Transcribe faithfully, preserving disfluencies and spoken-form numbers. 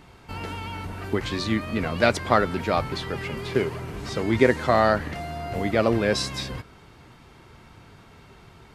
which is, you, you know, that's part of the job description too. So we get a car and we got a list.